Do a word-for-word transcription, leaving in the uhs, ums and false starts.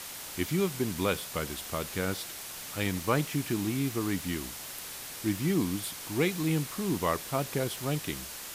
If you have been blessed by this podcast, I invite you to leave a review. Reviews greatly improve our podcast ranking